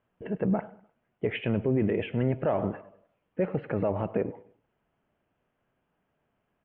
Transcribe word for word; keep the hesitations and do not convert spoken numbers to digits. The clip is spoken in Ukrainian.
«Та тебе, якщо не повідаєш мені правди», – тихо сказав Гатило.